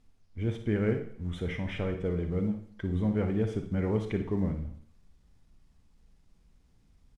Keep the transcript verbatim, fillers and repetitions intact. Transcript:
J'espérais, vous sachant charitable et bonne, que vous enverriez à cette malheureuse quelque aumône.